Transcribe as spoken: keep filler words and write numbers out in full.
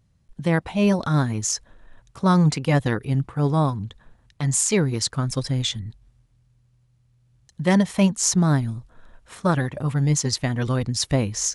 Their pale eyes clung together in prolonged and serious consultation. Then a faint smile fluttered over Missus van der Luyden's face.